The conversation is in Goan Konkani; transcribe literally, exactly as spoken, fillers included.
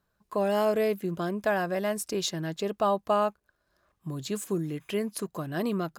कळाव रे विमानतळावेल्यान स्टेशनाचेर पावपाक. म्हजी फुडली ट्रेन चुकना न्ही म्हाका.